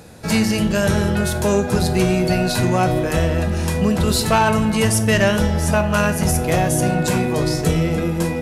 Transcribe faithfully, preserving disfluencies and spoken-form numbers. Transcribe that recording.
Desenganos, poucos vivem sua fé. Muitos falam de esperança, mas esquecem de você.